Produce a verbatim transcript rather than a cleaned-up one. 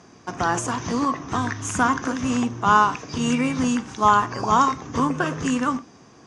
Satu, satu lipa, iri li flat, la, boom, patito.